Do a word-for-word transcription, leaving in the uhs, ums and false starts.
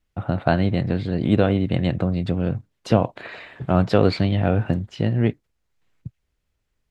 很烦的一点就是遇到一点点动静就会叫，然后叫的声音还会很尖锐。